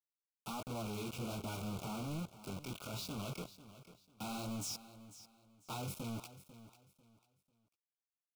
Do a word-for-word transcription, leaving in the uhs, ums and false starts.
how do I live without bad empowerment? It's a good question, I like it. And I think